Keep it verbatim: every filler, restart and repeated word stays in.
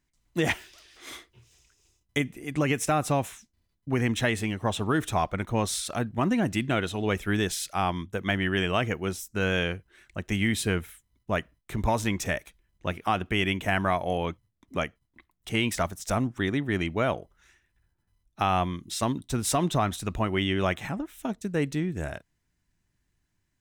Yeah. It, it like it starts off with him chasing across a rooftop, and of course, I, one thing I did notice all the way through this um, that made me really like it was the like the use of like compositing tech, like either be it in camera or like keying stuff. It's done really, really well. Um, some to the, sometimes to the point where you're like, how the fuck did they do that?